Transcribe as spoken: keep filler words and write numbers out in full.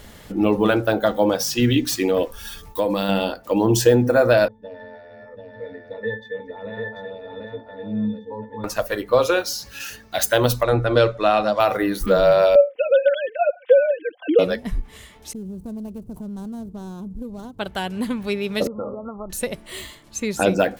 no el volem tancar com a cívic, sinó com a, com un centre de, de, de realitzar accions. Ara l'Ajuntament vol començar a fer-hi coses. Estem esperant també el pla de barris de... de... Sí, justament aquesta setmana es va aprovar, per tant, vull dir, més no pot ser. Sí, sí. Exacte.